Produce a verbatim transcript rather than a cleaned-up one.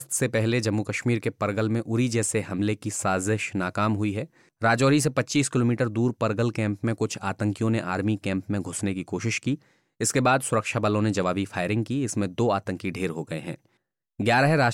سے پہلے جموں کشمیر کے پرگل میں اری جیسے حملے کی سازش ناکام ہوئی ہے۔ راجوری سے پچیس کلومیٹر دور پرگل کیمپ میں کچھ آتنکیوں نے آرمی کیمپ میں گھسنے کی کوشش کی۔ اس کے بعد سرکشا بلوں نے جوابی فائرنگ کی۔ اس میں دو آتنکی ڈھیر ہو گئے ہیں۔ گیارہ